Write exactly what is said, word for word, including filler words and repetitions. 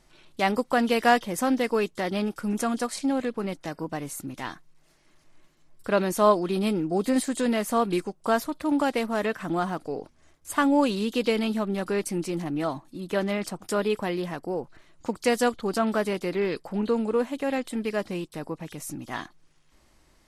양국 관계가 개선되고 있다는 긍정적 신호를 보냈다고 말했습니다. 그러면서 우리는 모든 수준에서 미국과 소통과 대화를 강화하고 상호 이익이 되는 협력을 증진하며 이견을 적절히 관리하고 국제적 도전 과제들을 공동으로 해결할 준비가 돼 있다고 밝혔습니다.